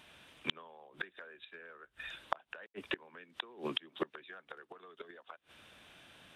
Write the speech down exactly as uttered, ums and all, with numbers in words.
no deja de ser hasta este momento un triunfo impresionante. Recuerdo que todavía falta